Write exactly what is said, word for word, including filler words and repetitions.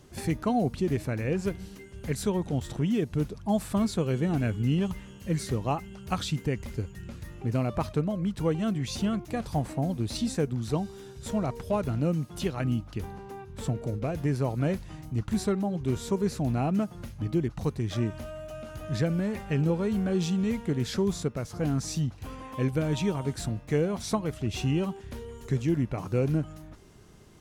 Fécamp au pied des falaises, elle se reconstruit et peut enfin se rêver un avenir. Elle sera architecte. Mais dans l'appartement mitoyen du sien, quatre enfants de six à douze ans sont la proie d'un homme tyrannique. Son combat, désormais, n'est plus seulement de sauver son âme, mais de les protéger. Jamais elle n'aurait imaginé que les choses se passeraient ainsi. Elle va agir avec son cœur, sans réfléchir. Que Dieu lui pardonne.